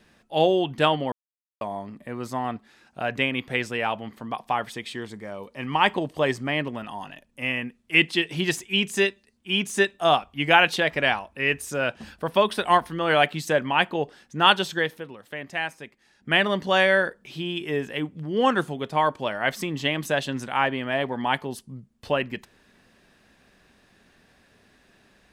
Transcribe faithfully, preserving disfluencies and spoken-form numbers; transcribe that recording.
old Delmore song. It was on uh, Danny Paisley album from about five or six years ago, and Michael plays mandolin on it, and it just, he just eats it, eats it up. You got to check it out. It's uh, for folks that aren't familiar, like you said, Michael is not just a great fiddler, fantastic mandolin player. He is a wonderful guitar player. I've seen jam sessions at I B M A where Michael's played guitar.